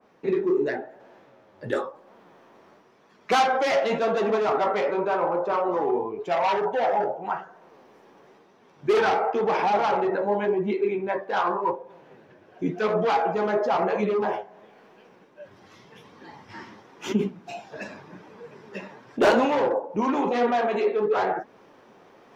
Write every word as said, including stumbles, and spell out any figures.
Dia ikut ingat. Ada. Kapek ni tuan-tuan cuba tengok. Kapek tuan-tuan macam oh, cara utuh oh, kemas. Dia nak tu berharam dia tak mau main masjid lagi. Datang tu. Kita buat macam-macam nak pergi dia main. Tak tunggu. Dulu saya main masjid tuan-tuan.